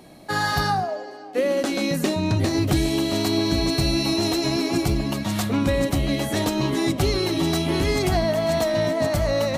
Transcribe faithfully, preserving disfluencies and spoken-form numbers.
तेरी जिंदगी मेरी जिंदगी है,